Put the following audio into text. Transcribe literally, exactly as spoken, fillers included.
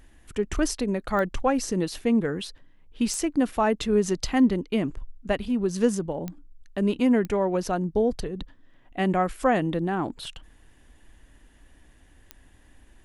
After twisting the card twice in his fingers, he signified to his attendant imp that he was visible, and the inner door was unbolted, and our friend announced.